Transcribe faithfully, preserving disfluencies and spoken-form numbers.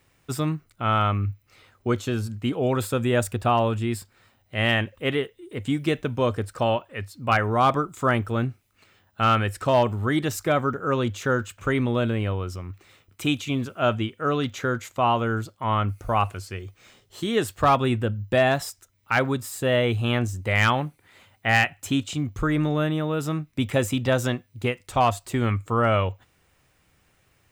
um, which is the oldest of the eschatologies. And it, it if you get the book, it's called it's by Robert Franklin. Um, it's called Rediscovered Early Church Premillennialism, Teachings of the Early Church Fathers on Prophecy. He is probably the best, I would say, hands down, at teaching premillennialism because he doesn't get tossed to and fro.